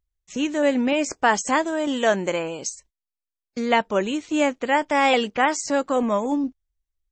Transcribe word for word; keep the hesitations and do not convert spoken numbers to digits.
el mes pasado en Londres. La policía trata el caso como un